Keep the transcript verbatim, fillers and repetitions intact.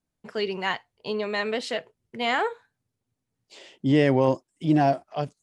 including that in your membership now? Yeah, well, you know, I've